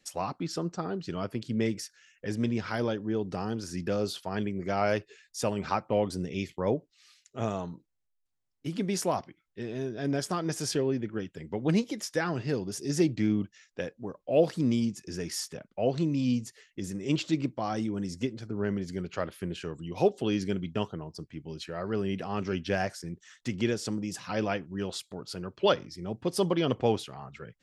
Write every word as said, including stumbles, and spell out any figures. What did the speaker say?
sloppy sometimes. You know, I think he makes as many highlight reel dimes as he does finding the guy selling hot dogs in the eighth row. Um, he can be sloppy, and, and that's not necessarily the great thing. But when he gets downhill, this is a dude that where all he needs is a step. All he needs is an inch to get by you, and he's getting to the rim, and he's going to try to finish over you. Hopefully, he's going to be dunking on some people this year. I really need Andre Jackson to get us some of these highlight reel Sports Center plays. You know, put somebody on a poster, Andre.